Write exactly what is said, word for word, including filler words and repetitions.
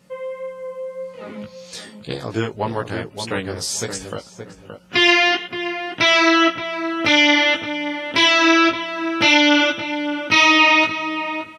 Okay, I'll do it one more time, starting on the sixth fret.